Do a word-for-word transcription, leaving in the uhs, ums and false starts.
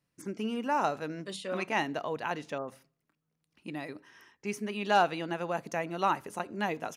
something you love. And, For sure. and again, the old adage of, you know, do something you love and you'll never work a day in your life. It's like, no, that's